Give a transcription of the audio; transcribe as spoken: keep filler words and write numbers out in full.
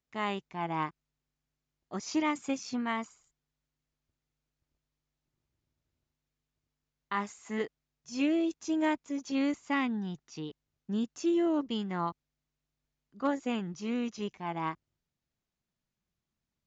会からお知らせします。明日じゅういちがつじゅうさんにち日曜日のごぜんじゅうじから